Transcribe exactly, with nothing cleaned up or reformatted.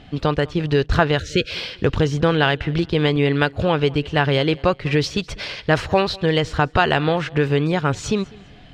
Une tentative de traversée. Le président de la République Emmanuel Macron avait déclaré à l'époque, je cite, « La France ne laissera pas la Manche devenir un cimetière ».